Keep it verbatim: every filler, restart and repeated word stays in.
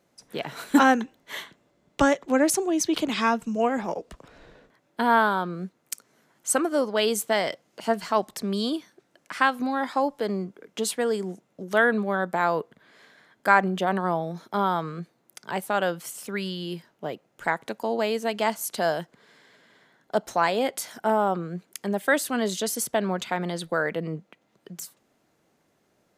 Yeah. um, but what are some ways we can have more hope? Um, some of the ways that have helped me have more hope and just really learn more about God in general. Um, I thought of three like practical ways, I guess, to apply it. Um, and the first one is just to spend more time in His Word. And it's